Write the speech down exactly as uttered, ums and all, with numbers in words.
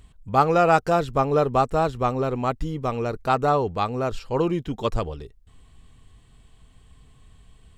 বাংলার আকাশ, বাংলার বাতাস, বাংলার মাটি, বাংলার কাদা ও বাংলার ষড়ঋতু কথা বলে।